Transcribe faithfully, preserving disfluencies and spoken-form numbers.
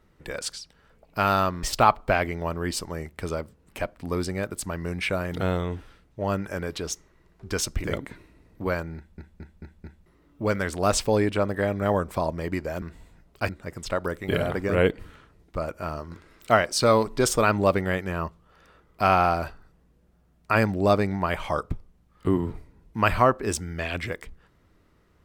discs. Um, stopped bagging one recently because I've kept losing it. It's my Moonshine oh. one, and it just disappeared yep. when when there's less foliage on the ground. Now we're in fall. Maybe then I, I can start breaking yeah, it out again. Right. But um, all right. So disc that I'm loving right now. Uh, I am loving my harp. Ooh, my harp is magic.